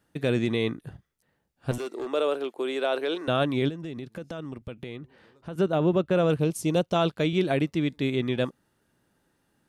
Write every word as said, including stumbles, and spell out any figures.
கருதினேன். ஹசரத் உமர் அவர்கள் கூறுகிறார்கள், நான் எழுந்து நிற்கத்தான் முற்பட்டேன். ஹசரத் அபூபக்கர் அவர்கள் சினத்தால் கையில் அடித்துவிட்டு என்னிடம்